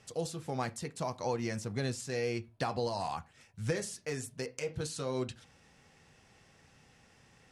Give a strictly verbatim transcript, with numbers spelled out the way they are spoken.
It's also for my TikTok audience. I'm going to say double R. This is the episode